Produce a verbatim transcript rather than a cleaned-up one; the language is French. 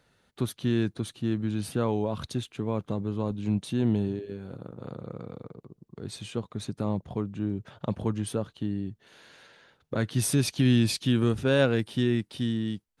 Tout ce qui est, tout ce qui est musicien ou artiste, tu vois, tu as besoin d'une team et, euh, et c'est sûr que c'est un produ un producteur qui, bah, qui sait ce qu'il ce qu'il veut faire et qui, est- qui,